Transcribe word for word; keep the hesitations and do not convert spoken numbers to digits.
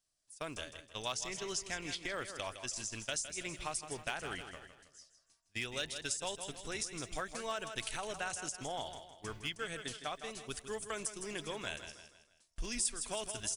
Sunday, the Los Angeles County Sheriff's Office is investigating possible battery charges. The alleged assault took place in the parking lot of the Calabasas Mall, where Bieber had been shopping with girlfriend Selena Gomez. Police were called to the